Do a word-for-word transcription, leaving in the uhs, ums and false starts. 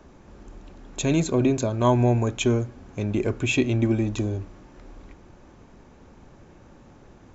Chinese audiences are now more mature and they appreciate individualism